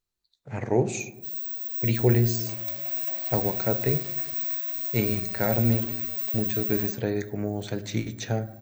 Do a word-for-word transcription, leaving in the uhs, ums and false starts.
arroz, frijoles, aguacate, eh, carne, muchas veces trae como salchicha,